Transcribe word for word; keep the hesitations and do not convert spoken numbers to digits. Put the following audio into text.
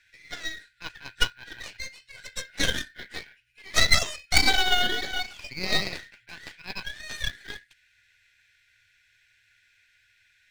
Sige.